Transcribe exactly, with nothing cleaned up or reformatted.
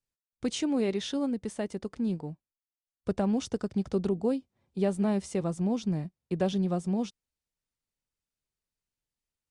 Почему я решила написать эту книгу? Потому что, как никто другой, я знаю все возможные и даже невозможные